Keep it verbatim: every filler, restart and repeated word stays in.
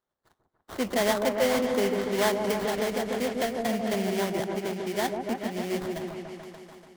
Detallate de felicidad, desarrolla fiestas entre memorias, felicidad y felicidad.